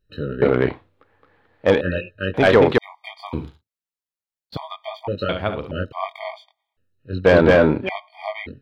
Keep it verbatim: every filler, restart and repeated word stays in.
community. And, and I, I think I you'll think get some, some of the best ones I've had with my podcast has been, been yeah.